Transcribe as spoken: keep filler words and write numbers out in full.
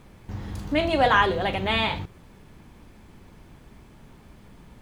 ไม่มีเวลาหรืออะไรกันแน่